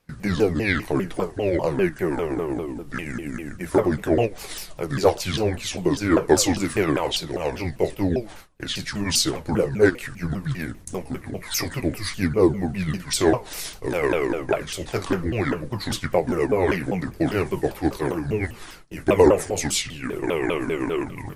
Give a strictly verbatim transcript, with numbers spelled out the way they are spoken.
des années, il travaille étroitement avec euh, des, des fabricants, euh, des artisans qui sont basés à Pasos de Ferreira, c'est dans la région de Porto. Et si tu veux, c'est un peu la mecque du mobilier. Donc, surtout dans tout ce qui est là, mobilier, tout ça, euh, euh, bah, ils sont très très bons, il y a beaucoup de choses qui partent de là-bas, ils vendent des projets un peu partout à travers le monde, et pas mal en France aussi. Euh, euh, euh, euh,